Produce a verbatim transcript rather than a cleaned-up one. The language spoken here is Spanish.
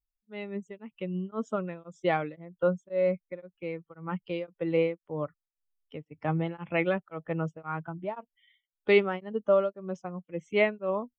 me mencionas que no son negociables, entonces creo que por más que yo pelee por que se cambien las reglas, creo que no se van a cambiar. Pero imagínate todo lo que me están ofreciendo,